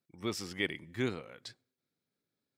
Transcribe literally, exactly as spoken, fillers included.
This is getting good.